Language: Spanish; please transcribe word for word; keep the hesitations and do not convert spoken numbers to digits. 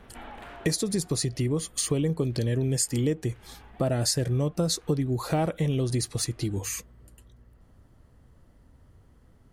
Estos dispositivos suelen contener un estilete para hacer notas o dibujar en los dispositivos.